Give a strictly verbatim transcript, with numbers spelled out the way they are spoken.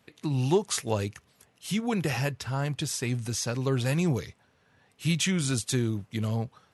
it looks like he wouldn't have had time to save the settlers anyway. He chooses to, you know,